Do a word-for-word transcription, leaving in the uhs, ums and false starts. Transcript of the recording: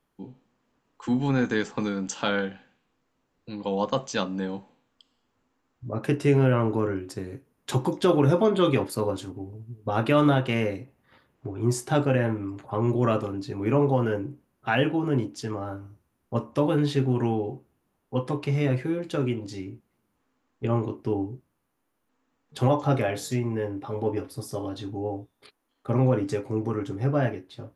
그 부분에 대해서는 잘 뭔가 와닿지 않네요. 마케팅을 한 거를 이제 적극적으로 해본 적이 없어가지고 막연하게 뭐 인스타그램 광고라든지 뭐 이런 거는 알고는 있지만 어떤 식으로 어떻게 해야 효율적인지 이런 것도 정확하게 알 수 있는 방법이 없었어가지고 그런 걸 이제 공부를 좀 해봐야겠죠.